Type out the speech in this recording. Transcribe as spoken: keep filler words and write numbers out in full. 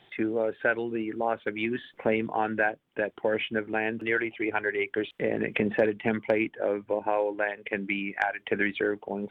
to uh, settle the loss of use claim on that, that portion of land, nearly three hundred acres, and it can set a template of uh, how land can be added to the reserve going